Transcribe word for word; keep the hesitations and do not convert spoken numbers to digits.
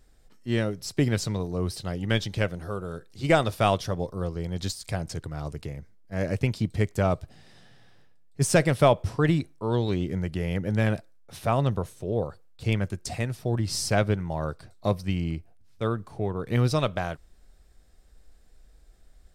you know, speaking of some of the lows tonight, you mentioned Kevin Huerter. He got into foul trouble early, and it just kind of took him out of the game. I, I think he picked up his second foul pretty early in the game, and then foul number four came at the ten forty-seven mark of the third quarter, and it was on a bad